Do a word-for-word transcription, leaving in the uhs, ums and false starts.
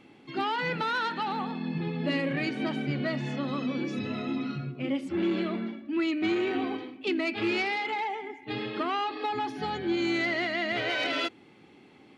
colmado de risas y besos. Eres mío, muy mío, y me quieres como lo soñé.